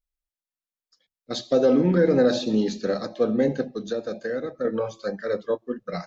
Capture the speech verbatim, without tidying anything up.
La spada lunga era nella sinistra, attualmente appoggiata a terra per non stancare troppo il braccio.